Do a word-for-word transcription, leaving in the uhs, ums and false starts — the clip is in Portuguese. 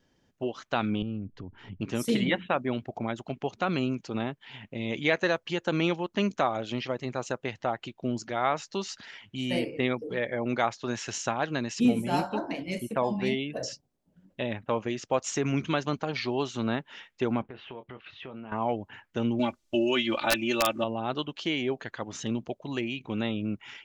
comportamento. Então, eu queria Sim. saber um pouco mais do comportamento, né? É, e a terapia também eu vou tentar. A gente vai tentar se apertar aqui com os gastos, e tem, Certo. é, é um gasto necessário, né, nesse momento, Exatamente. e Nesse momento, talvez. é. É, talvez pode ser muito mais vantajoso, né, ter uma pessoa profissional dando um apoio ali lado a lado do que eu, que acabo sendo um pouco leigo, né, em,